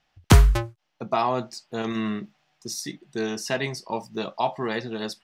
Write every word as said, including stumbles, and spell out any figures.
about um, the, the settings of the operator that is